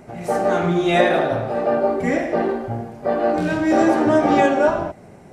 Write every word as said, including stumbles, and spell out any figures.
Es una mierda. ¿Qué? ¿La vida es una mierda?